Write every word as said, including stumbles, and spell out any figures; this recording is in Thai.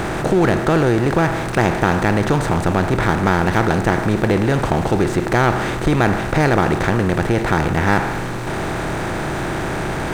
คู่เนี่ยก็เลยเรียกว่าแตกต่างกันในช่วง สองถึงสาม วันที่ผ่านมานะครับหลังจากมีประเด็นเรื่องของโควิด สิบเก้า ที่มันแพร่ระบาดอีกครั้งหนึ่งในประเทศไทยนะฮะ